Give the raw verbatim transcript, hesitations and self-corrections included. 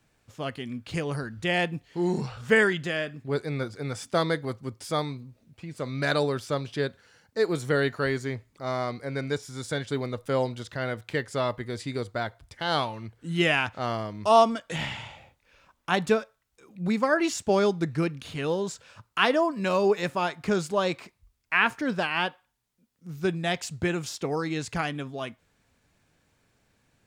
fucking kill her dead. Ooh. Very dead. With in the in the stomach with, with some piece of metal or some shit. It was very crazy. Um, and then this is essentially when the film just kind of kicks off because he goes back to town. Yeah. Um, um I don't we've already spoiled the good kills. I don't know if I cuz like after that the next bit of story is kind of like